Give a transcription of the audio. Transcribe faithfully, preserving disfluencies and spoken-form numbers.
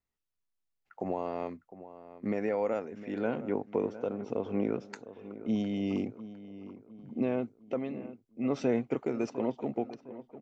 como a media hora de fila, yo puedo estar en Estados Unidos. Y eh, también, no sé, creo que desconozco un poco